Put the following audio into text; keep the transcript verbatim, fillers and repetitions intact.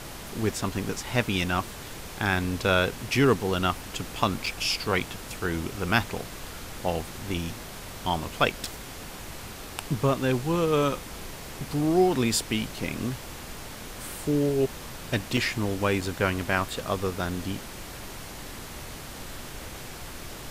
with something that's heavy enough and uh, durable enough to punch straight through the metal of the armour plate. But there were, broadly speaking, four additional ways of going about it other than the